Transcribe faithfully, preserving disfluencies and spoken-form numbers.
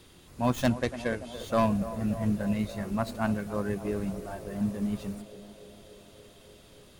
Motion pictures shown in Indonesia must undergo reviewing by the Indonesian